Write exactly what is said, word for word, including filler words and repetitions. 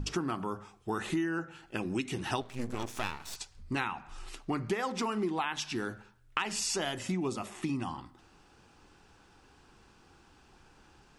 Just remember, we're here and we can help you go fast. Now, when Dale joined me last year, I said he was a phenom.